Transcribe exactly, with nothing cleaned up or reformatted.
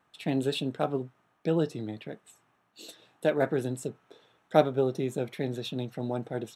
transition probability matrix that represents the probabilities of transitioning from one part of